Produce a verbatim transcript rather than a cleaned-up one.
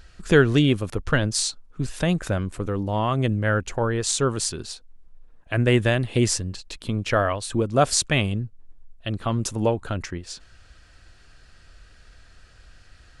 took their leave of the prince, who thanked them for their long and meritorious services, and they then hastened to King Charles, who had left Spain and come to the Low Countries.